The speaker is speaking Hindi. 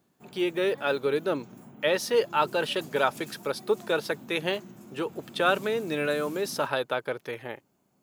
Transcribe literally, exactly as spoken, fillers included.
किए गए एल्गोरिदम ऐसे आकर्षक ग्राफ़िक्स प्रस्तुत कर सकते हैं जो उपचार में निर्णयों में सहायता करते हैं।